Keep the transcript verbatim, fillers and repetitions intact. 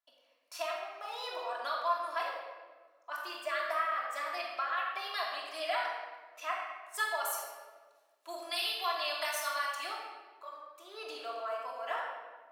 ठ्याम्मै भर नपर्नु है। अस्ति जाँदा जाँदै बाटैमा बिग्रेर थ्याच्च बस्यो। पुग्नै पर्ने एउटा सभा थियो, कम्ती ढिलो भएको हो र।